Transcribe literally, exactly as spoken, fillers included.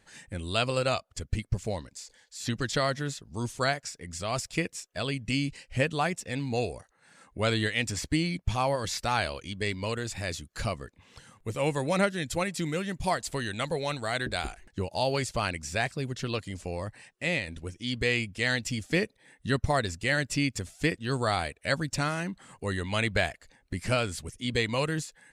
and level it up to peak performance. Superchargers, roof racks, exhaust kits, L E D headlights, and more. Whether you're into speed, power, or style, eBay Motors has you covered. With over one hundred twenty-two million parts for your number one ride or die, you'll always find exactly what you're looking for. And with eBay Guarantee Fit, your part is guaranteed to fit your ride every time or your money back. Because with eBay Motors,